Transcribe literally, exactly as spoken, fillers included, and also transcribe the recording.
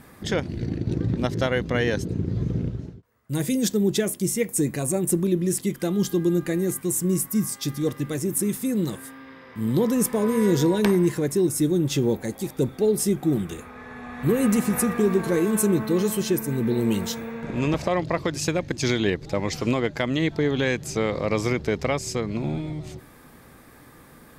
Че, на второй проезд. На финишном участке секции казанцы были близки к тому, чтобы наконец-то сместить с четвертой позиции финнов. Но до исполнения желания не хватило всего ничего, каких-то полсекунды. Но и дефицит перед украинцами тоже существенно был уменьшен. Ну, на втором проходе всегда потяжелее, потому что много камней появляется, разрытая трасса, ну...